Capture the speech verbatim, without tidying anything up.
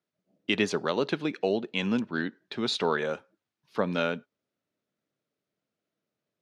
It is a relatively old inland route to Astoria from the